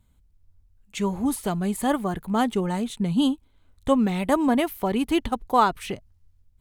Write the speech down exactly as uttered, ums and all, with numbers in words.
જો હું સમયસર વર્ગમાં જોડાઈશ નહીં તો મેડમ મને ફરીથી ઠપકો આપશે.